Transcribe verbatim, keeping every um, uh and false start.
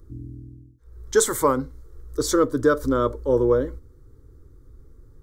Just for fun, let's turn up the depth knob all the way.